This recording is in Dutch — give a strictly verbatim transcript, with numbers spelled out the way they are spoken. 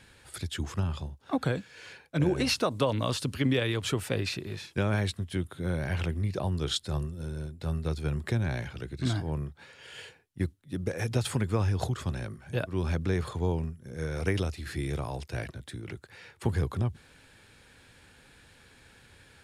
Frits Hoefnagel. Oké. Okay. En hoe uh, is dat dan als de premier op zo'n feestje is? Nou, hij is natuurlijk uh, eigenlijk niet anders dan, uh, dan dat we hem kennen eigenlijk. Het is nee. gewoon... Je, je, dat vond ik wel heel goed van hem. Ja. Ik bedoel, hij bleef gewoon uh, relativeren altijd natuurlijk. Vond ik heel knap.